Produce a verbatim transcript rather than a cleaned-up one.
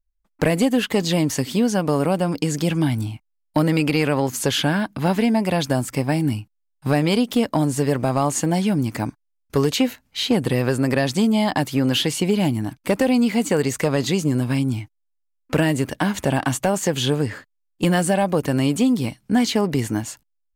Прадедушка Джеймса Хьюза был родом из Германии. Он эмигрировал в США во время Гражданской войны. В Америке он завербовался наемником, получив щедрое вознаграждение от юноши-северянина, который не хотел рисковать жизнью на войне. Прадед автора остался в живых и на заработанные деньги начал бизнес.